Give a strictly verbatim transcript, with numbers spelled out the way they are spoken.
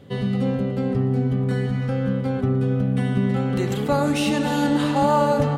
Devotion and heart.